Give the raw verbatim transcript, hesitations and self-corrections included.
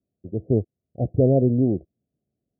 di questo appianare gli urti.